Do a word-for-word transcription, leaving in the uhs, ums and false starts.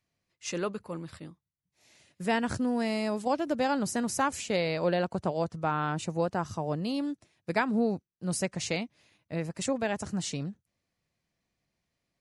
שלא בכל מחיר. ואנחנו uh, עוברות לדבר על נושא נוסף שעולה לכותרות בשבועות האחרונים, וגם הוא נושא קשה, uh, וקשור ברצח נשים.